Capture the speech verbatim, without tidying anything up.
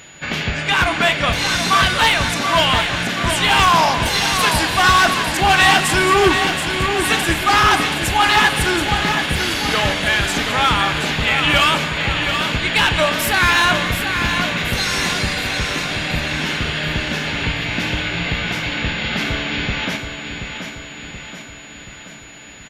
You gotta make a my layups run. It's y'all. sixty-five, twenty-two. sixty-five, twenty-two. Your fantasy crime. Yeah. You got no time.